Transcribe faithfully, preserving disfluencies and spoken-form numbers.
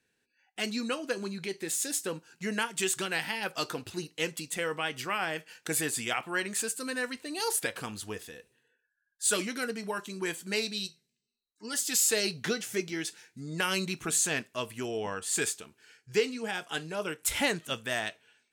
And you know that when you get this system, you're not just going to have a complete empty terabyte drive because there's the operating system and everything else that comes with it. So you're going to be working with maybe, let's just say, good figures, ninety percent of your system. Then you have another tenth of that